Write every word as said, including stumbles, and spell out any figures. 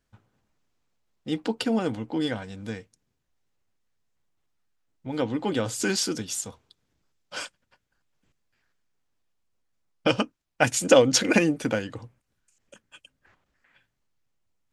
이 포켓몬은 물고기가 아닌데 뭔가 물고기였을 수도 있어. 아 진짜 엄청난 힌트다 이거.